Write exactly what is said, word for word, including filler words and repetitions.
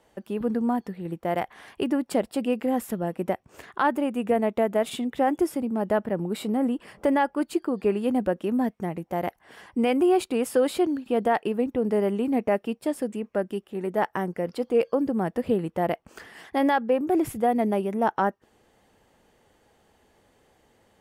ಒಂದು ಮಾತು ಹೇಳಿದ್ದಾರೆ. ಇದು ಚರ್ಚೆಗೆ ಗ್ರಾಸವಾಗಿದೆ. ಆದರೆ ಇದೀಗ ನಟ ದರ್ಶನ್ ಕ್ರಾಂತಿ ಸಿನಿಮಾದ ಪ್ರಮೋಷನ್ನಲ್ಲಿ ತನ್ನ ಕುಚಿಕು ಗೆಳೆಯನ ಬಗ್ಗೆ ಮಾತನಾಡಿದ್ದಾರೆ. ನಿನ್ನೆಯಷ್ಟೇ ಸೋಷಿಯಲ್ ಮೀಡಿಯಾದ ಇವೆಂಟ್ ಒಂದರಲ್ಲಿ ನಟ ಕಿಚ್ಚ ಸುದೀಪ್ ಬಗ್ಗೆ ಕೇಳಿದ ಆಂಕರ್ ಜೊತೆ ಒಂದು ಮಾತು ಹೇಳಿದ್ದಾರೆ. ನನ್ನ ಬೆಂಬಲಿಸಿದ ನನ್ನ ಎಲ್ಲ ಆತ್